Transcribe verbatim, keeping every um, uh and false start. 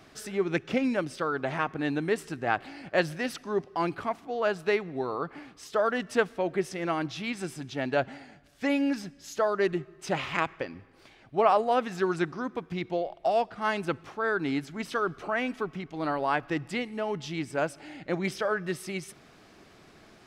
See, the kingdom started to happen in the midst of that. As this group, uncomfortable as they were, started to focus in on Jesus' agenda, things started to happen. What I love is there was a group of people, all kinds of prayer needs. We started praying for people in our life that didn't know Jesus, and we started to see